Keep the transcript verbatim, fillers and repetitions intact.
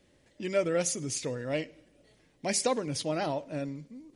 You know the rest of the story, right? My stubbornness won out, and